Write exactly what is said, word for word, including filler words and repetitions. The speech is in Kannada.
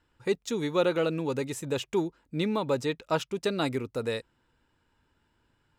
ಹೆಚ್ಚು ವಿವರಗಳನ್ನು ಒದಗಿಸಿದಷ್ಟೂ ನಿಮ್ಮ ಬಜೆಟ್ ಅಷ್ಟು ಚೆನ್ನಾಗಿರುತ್ತದೆ.